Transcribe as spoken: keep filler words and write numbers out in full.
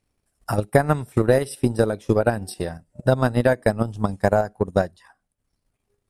El cant em floreix fins a l'exuberància, de manera que no ens mancarà cordatge.